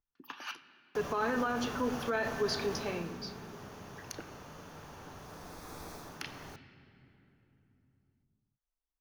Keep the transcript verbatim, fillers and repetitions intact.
The biological threat was contained.